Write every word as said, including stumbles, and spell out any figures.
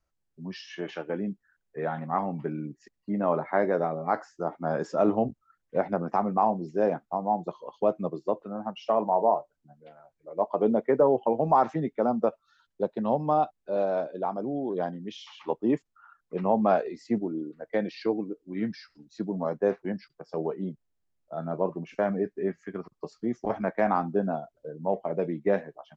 ومش شغالين يعني معاهم بالسكينه ولا حاجه، ده على العكس، ده احنا اسالهم احنا بنتعامل معاهم ازاي، يعني بنتعامل معاهم زي اخواتنا بالظبط، ان احنا بنشتغل مع بعض، يعني العلاقه بيننا كده وهم عارفين الكلام ده. لكن هم آه اللي عملوه يعني مش لطيف، ان هم يسيبوا مكان الشغل ويمشوا، يسيبوا المعدات ويمشوا كسواقين. انا برضو مش فاهم ايه ايه فكره التصريف، واحنا كان عندنا الموقع ده بيجهز عشان